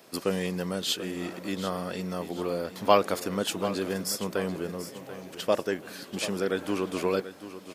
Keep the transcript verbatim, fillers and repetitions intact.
Zupełnie inny mecz i inna, inna w ogóle walka w tym meczu będzie, więc no tak jak mówię, no, w czwartek musimy zagrać dużo, dużo lepiej.